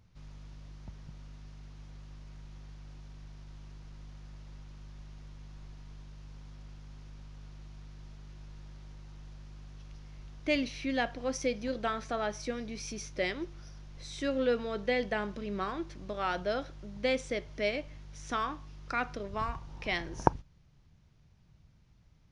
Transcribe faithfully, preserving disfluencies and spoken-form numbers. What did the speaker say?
Telle fut la procédure d'installation du système sur le modèle d'imprimante Brother D C P cent quatre-vingt-quinze.